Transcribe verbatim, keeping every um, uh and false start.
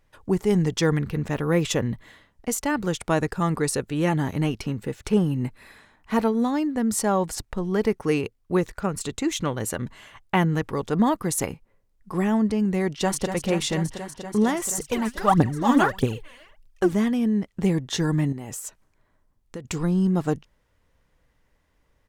within the German Confederation, established by the Congress of Vienna in eighteen fifteen, had aligned themselves politically with constitutionalism and liberal democracy, grounding their justification just, just, just, just, less just, just, in a common monarchy than in their Germanness. The dream of a